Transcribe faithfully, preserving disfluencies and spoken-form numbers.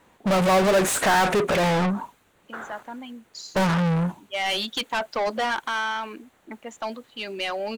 uma válvula de escape para ela. Exatamente. Uhum. E é aí que tá toda a, a questão do filme. É um,